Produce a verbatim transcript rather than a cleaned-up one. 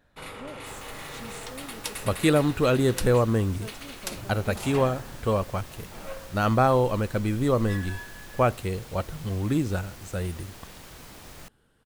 Kwa kila mtu aliyepewa mengi, atatakiwa toa kwake, na ambao amekabidhiwa mengi, kwake watamuuliza zaidi.